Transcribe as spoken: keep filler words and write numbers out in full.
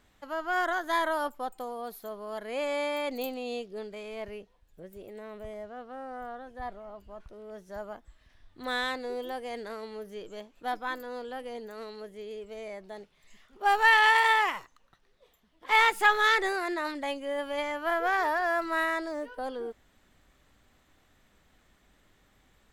Baba zaro poto sobore nini gunderi uzina be baba zaro poto soba manu loge no muzibe baba no loge no muzibe dani baba aya samanu nam dangu be baba manu kolu